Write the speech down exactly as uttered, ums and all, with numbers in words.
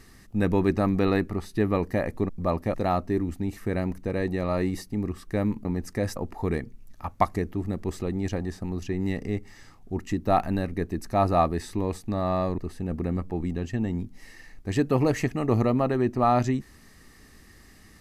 nebo by tam byly prostě velké, velké ztráty různých firm, které dělají s tím Ruskem ekonomické obchody. A pak je tu v neposlední řadě samozřejmě i určitá energetická závislost, na to si nebudeme povídat, že není. Takže tohle všechno dohromady vytváří